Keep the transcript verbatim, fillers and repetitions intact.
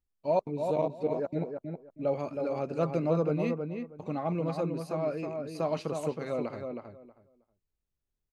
اه بالظبط. يعني أنا لو ه... لو هتغدى النهارده بانيه، اكون عامله مثلا من الساعه ايه، من الساعه عشرة الصبح كده ولا حاجه.